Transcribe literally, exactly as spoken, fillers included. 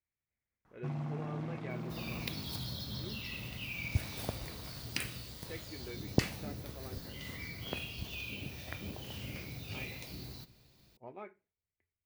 Böyle son anına geldi zaman. Tek günde üç saatte falan kaçtı. Valla